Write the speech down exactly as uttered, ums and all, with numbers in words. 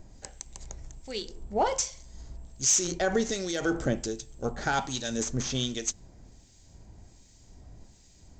Wait, what? You see, everything we ever printed or copied on this machine gets